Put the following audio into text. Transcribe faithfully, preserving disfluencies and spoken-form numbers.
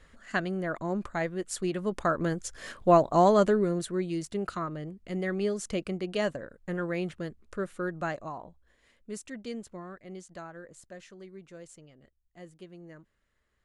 having their own private suite of apartments, while all other rooms were used in common, and their meals taken together, an arrangement preferred by all. Mister Dinsmore and his daughter especially rejoicing in it, as giving them